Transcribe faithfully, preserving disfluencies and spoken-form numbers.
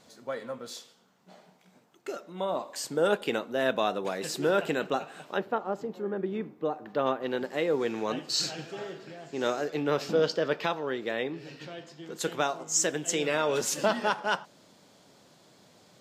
Weight your numbers. Look at Mark smirking up there, by the way. Smirking at black. In fact, I seem to remember you black darting an Eowyn once. I did, yeah. You know, in our first ever cavalry game. I tried to do it. That took about seventeen hours.